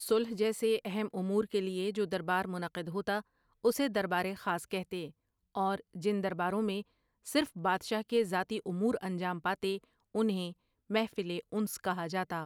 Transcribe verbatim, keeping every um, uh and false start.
صلح جیسے اہم امور کے لیے جو دربار منعقد ہوتا اسے دربار خاص کہتے اور جن درباروں میں صرف بادشاہ کے ذاتی امور انجام پاتے انہیں محفل انس کہا جاتا ۔